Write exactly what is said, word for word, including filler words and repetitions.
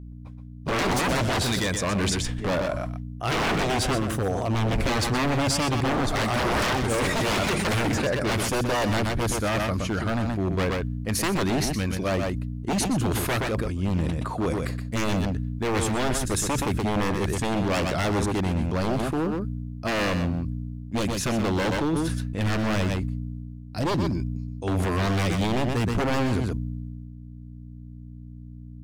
Nothing against unders, but I'm not going to use hunting full. I mean, because when I say to go, it's like, exactly. I've said that and I've pissed off, I'm sure, hunting full, but, and same with Eastman's, like, Eastman's will fuck up a unit quick. And there was one specific unit it seemed like I was getting blamed for, um, like some of the locals, and I'm like, I didn't over on that unit. They put on as a